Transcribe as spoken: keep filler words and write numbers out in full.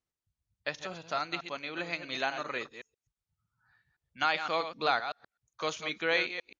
Estos estaban disponibles en Milano Red, Nighthawk Black, Cosmic Grey